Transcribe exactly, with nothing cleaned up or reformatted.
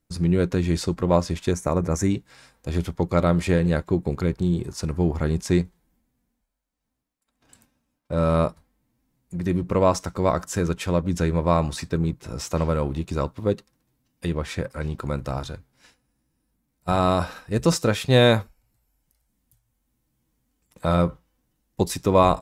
zmiňujete, že jsou pro vás ještě stále drazí, takže předpokládám, že nějakou konkrétní cenovou hranici, kdyby pro vás taková akce začala být zajímavá, musíte mít stanovenou. Díky za odpověď i vaše ranní komentáře. A je to strašně pocitová